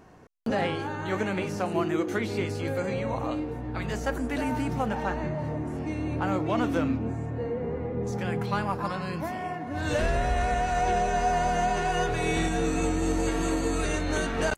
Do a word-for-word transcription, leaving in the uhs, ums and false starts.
One day, you're going to meet someone who appreciates you for who you are. I mean, there's seven billion people on the planet. I know one of them is going to climb up on the moon for you.